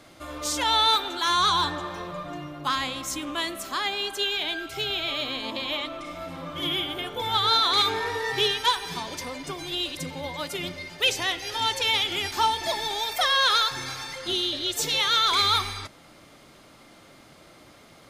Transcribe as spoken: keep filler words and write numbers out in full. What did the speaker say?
声浪，百姓们才见天日光。你们号称忠义救国军，为什么今日口不放一枪？